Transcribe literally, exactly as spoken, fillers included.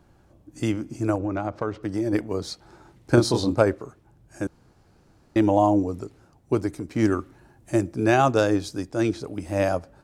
You know, when I first began, it was pencils and paper, and came along with the, with the computer. And nowadays, the things that we have